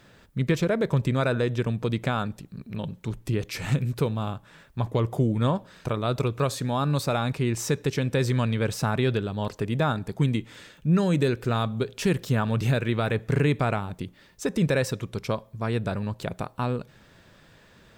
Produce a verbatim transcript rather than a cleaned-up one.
Mi piacerebbe continuare a leggere un po' di canti, non tutti e cento, ma, ma qualcuno. Tra l'altro il prossimo anno sarà anche il settecentesimo anniversario della morte di Dante, quindi noi del club cerchiamo di arrivare preparati. Se ti interessa tutto ciò, vai a dare un'occhiata al